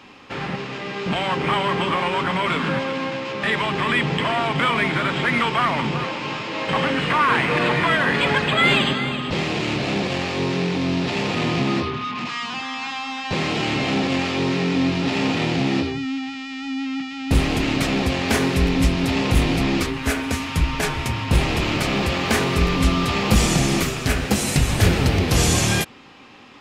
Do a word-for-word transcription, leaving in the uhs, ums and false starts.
More powerful than a locomotive. Able to leap tall buildings at a single bound. Up in the sky, it's a bird. It's a plane.